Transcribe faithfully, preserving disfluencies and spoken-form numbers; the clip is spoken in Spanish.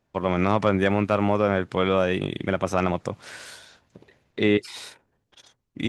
Por lo menos aprendí a montar moto en el pueblo de ahí y me la pasaba en la moto. Eh,